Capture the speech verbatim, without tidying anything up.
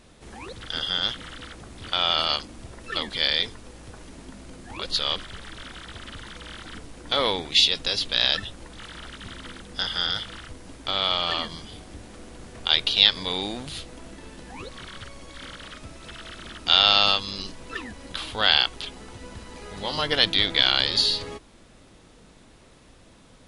Uh-huh. Uh, okay. What's up? Oh, shit, that's bad. Uh-huh. Um... I can't move? Um... Crap. What am I gonna do, guys?